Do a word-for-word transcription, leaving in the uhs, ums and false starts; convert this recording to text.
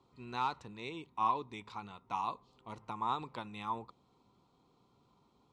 नाथ ने आओ देखा न ताव और तमाम कन्याओं